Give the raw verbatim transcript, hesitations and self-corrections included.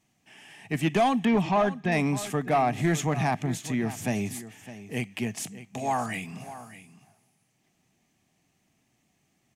If you don't do hard things for God, here's what happens to your faith. It gets boring.